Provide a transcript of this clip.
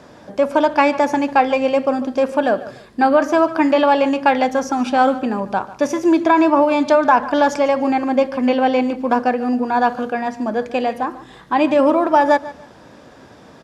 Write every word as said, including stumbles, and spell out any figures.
ते फलक काही तासांनी काढले गेले, परंतु ते फलक नगरसेवक खंडेलवाल काढल्याचा संशय आरोपी नव्हता. तसेच मित्र आणि भाऊ यांच्यावर दाखल असलेल्या गुन्ह्यांमध्ये खंडेलवाल यांनी पुढाकार घेऊन गुन्हा दाखल करण्यास मदत केल्याचा आणि देहू रोड बाजार